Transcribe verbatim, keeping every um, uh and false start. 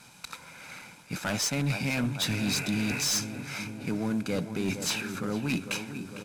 If I send him to his deeds, he won't get bait for a week.